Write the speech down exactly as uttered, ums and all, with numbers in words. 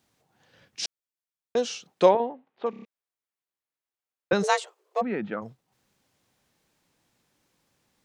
Czujesz to, co ten Zasiu powiedział?